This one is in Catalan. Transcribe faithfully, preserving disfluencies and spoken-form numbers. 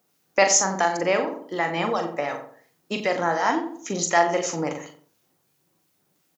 Per Sant Andreu, la neu al peu, i per Nadal fins dalt del fumeral.